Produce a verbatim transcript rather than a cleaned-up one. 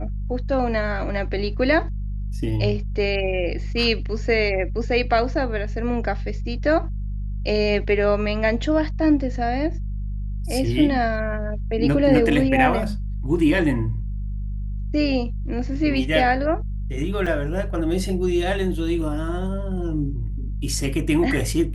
justo una, una película. Sí. Este, sí, puse, puse ahí pausa para hacerme un cafecito, eh, pero me enganchó bastante, ¿sabes? Es Sí. una ¿No, película no de te la Woody Allen. esperabas? Woody Allen. Sí, no sé si viste Mira, algo. te digo la verdad, cuando me dicen Woody Allen, yo digo, ah, y sé que tengo que decir